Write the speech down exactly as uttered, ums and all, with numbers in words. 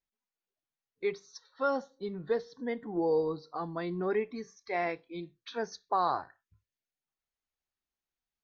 Its first investment was a minority stake in Trustpower.